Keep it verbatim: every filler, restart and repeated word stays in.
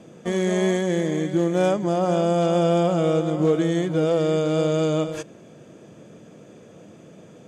دل من بریدم